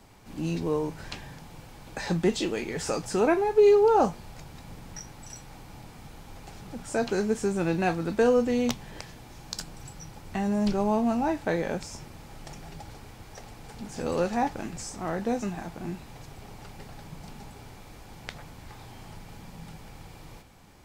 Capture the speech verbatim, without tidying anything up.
you will habituate yourself to it, or maybe you will. Accept that this is an inevitability, and then go on with life, I guess. Until it happens, or it doesn't happen.